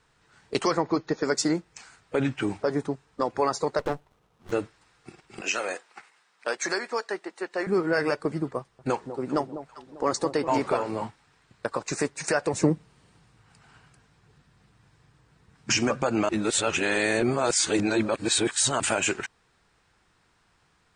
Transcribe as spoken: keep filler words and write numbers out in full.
Et toi, Jean-Claude, t'es fait vacciner? Pas du tout. Pas du tout. Non, pour l'instant, t'attends? Jamais. Euh, tu l'as eu, toi? T'as, t'as, t'as eu le, la, la Covid ou pas? Non. COVID, non. non. Pour l'instant, t'as été... Pas encore, non. D'accord, tu fais, tu fais attention? Je mets pas de masque de ça, j'ai masque, enfin, je...